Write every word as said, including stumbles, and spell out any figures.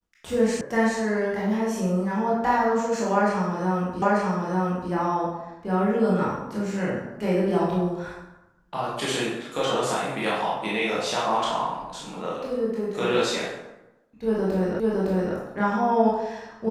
确实，但是感觉还行。然后大家都说首尔场好像，首尔场好像比较比较热闹，就是给的比较多。啊，就是歌手的反应比较好，比那个香港场什么的对对对对，更热血。对的对的对的对的。然后